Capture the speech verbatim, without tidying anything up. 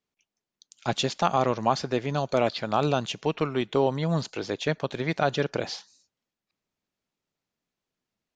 Acesta ar urma să devină operațional la începutul lui două mii unsprezece, potrivit Agerpres.